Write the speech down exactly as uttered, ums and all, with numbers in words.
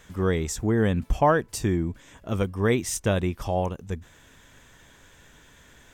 Grace. We're in part two of a great study called the